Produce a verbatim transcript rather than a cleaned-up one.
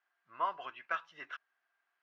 Membre du Parti des travailleurs.